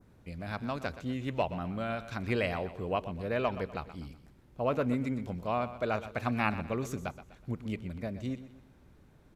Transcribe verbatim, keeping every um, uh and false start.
เห็นไหมครับนอกจากที่ที่บอกมาเมื่อครั้งที่แล้วเผื่อว่าผมจะได้ลองไปปรับอีกเพราะว่าตอนนี้จริงๆผมก็เวลาไปทำงานผมก็รู้สึกแบบหงุดหงิดเหมือนกันที่